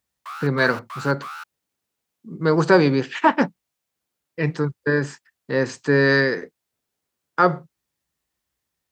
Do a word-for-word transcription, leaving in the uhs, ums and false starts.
Primero, o sea, me gusta vivir. Entonces, este, ah